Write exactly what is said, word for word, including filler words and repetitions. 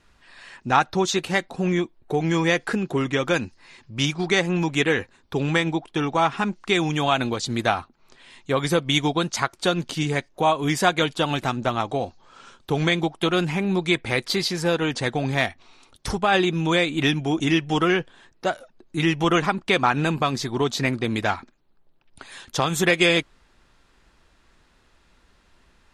나토식 핵 공유, 공유의 큰 골격은 미국의 핵무기를 동맹국들과 함께 운용하는 것입니다. 여기서 미국은 작전 기획과 의사결정을 담당하고 동맹국들은 핵무기 배치 시설을 제공해 투발 임무의 일부, 일부를, 따, 일부를 함께 맡는 방식으로 진행됩니다. 전술핵의